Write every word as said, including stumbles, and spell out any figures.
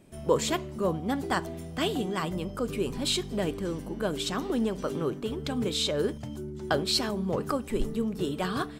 Bộ sách gồm năm tập, tái hiện lại những câu chuyện hết sức đời thường của gần sáu mươi nhân vật nổi tiếng trong lịch sử. Ẩn sau mỗi câu chuyện dung dị đó